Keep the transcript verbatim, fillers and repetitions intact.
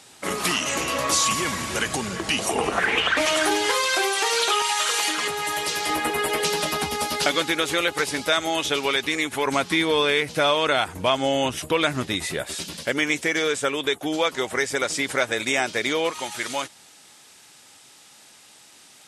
Siempre contigo. A continuación les presentamos el boletín informativo de esta hora. Vamos con las noticias. El Ministerio de Salud de Cuba, que ofrece las cifras del día anterior, confirmó